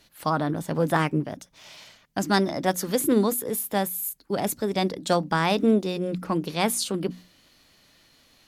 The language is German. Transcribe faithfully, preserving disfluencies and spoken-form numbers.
fordern, was er wohl sagen wird. Was man dazu wissen muss, ist, dass U S-Präsident Joe Biden den Kongress schon